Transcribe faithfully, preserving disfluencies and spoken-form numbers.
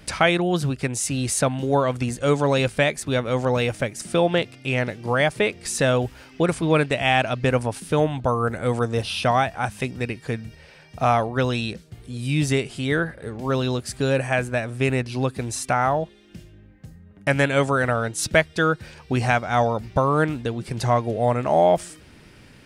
titles, we can see some more of these overlay effects. We have overlay effects filmic and graphic. So what if we wanted to add a bit of a film burn over this shot? I think that it could uh, really use it here. It really looks good, has that vintage looking style. And then over in our inspector, we have our burn that we can toggle on and off.